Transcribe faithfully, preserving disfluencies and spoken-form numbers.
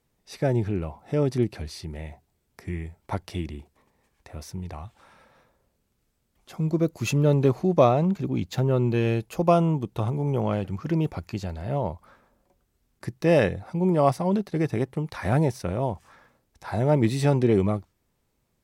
시간이 흘러 헤어질 결심에 그 박해일이 되었습니다. 천구백구십 년대 후반 그리고 이천 년대 초반부터 한국 영화의 좀 흐름이 바뀌잖아요. 그때 한국 영화 사운드 트랙이 되게 좀 다양했어요. 다양한 뮤지션들의 음악